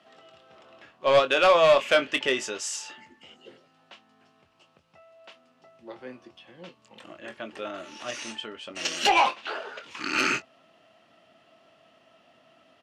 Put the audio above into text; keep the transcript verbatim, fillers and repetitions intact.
Ja, det där var femtio cases. Varför inte kan ja, jag kan inte item source. Fuck!